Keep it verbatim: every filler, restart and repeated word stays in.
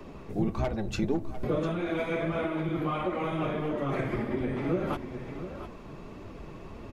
ഉദ്ഘാടനം ചെയ്തു.